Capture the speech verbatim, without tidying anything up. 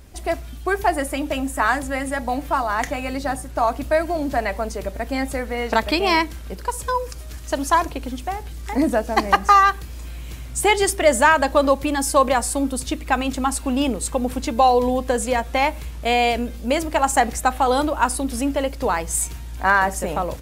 Porque por fazer sem pensar, às vezes é bom falar, que aí ele já se toca e pergunta, né, quando chega, pra quem é cerveja? Pra, pra quem, quem é? Educação. Você não sabe o que, que a gente bebe? É. Exatamente. Ser desprezada quando opina sobre assuntos tipicamente masculinos, como futebol, lutas e até, é, mesmo que ela saiba o que está falando, assuntos intelectuais. Ah, sim. Você falou.